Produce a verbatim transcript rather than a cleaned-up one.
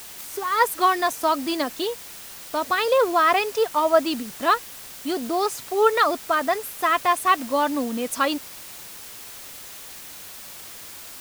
विश्वास गर्न सक्दिनँ कि तपाईँले वारेन्टी अवधिभित्र यो दोषपूर्ण उत्पादन साटासाट गर्नुहुने छैन।